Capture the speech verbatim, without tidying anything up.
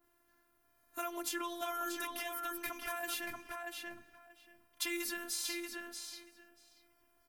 I want you to learn the gift of compassion. Jesus, Jesus.